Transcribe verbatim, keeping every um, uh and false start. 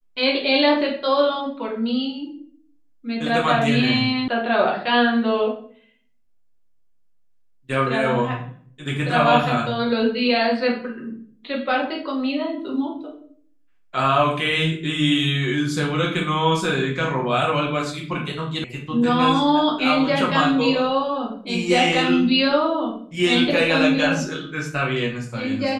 Él, él hace todo por mí, me Él te trata mantiene, bien, está trabajando, ya trabaja, veo. ¿De qué trabaja trabaja? todos los días, rep- reparte comida en su moto. Ah, ok. Y seguro que no se dedica a robar o algo así, porque no quiere que tú tengas No, a él un ya chamaco cambió, él y ya él cambió, y él él ya caiga a la cambió, cárcel. Está bien, está él bien. ya